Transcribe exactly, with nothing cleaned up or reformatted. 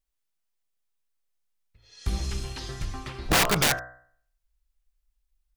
Welcome back.